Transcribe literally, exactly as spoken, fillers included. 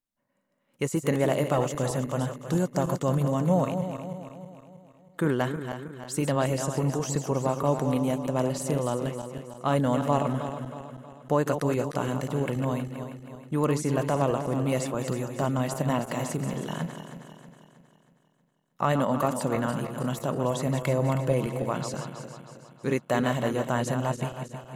Ja sitten vielä epäuskoisempana, tuijottaako tuo minua noin? Kyllä, siinä vaiheessa kun bussi kurvaa kaupungin jättävälle sillalle, Aino on varma. Poika tuijottaa häntä juuri noin, juuri sillä tavalla kuin mies voi tuijottaa naista nälkäisimmillään. Aino on katsovinaan ikkunasta ulos ja näkee oman peilikuvansa. Yrittää nähdä jotain sen läpi.